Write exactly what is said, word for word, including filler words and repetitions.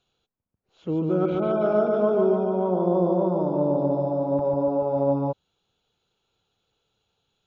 Subhanallah.